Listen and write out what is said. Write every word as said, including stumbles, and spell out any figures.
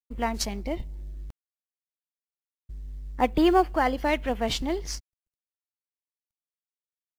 Implant Center. A team of qualified professionals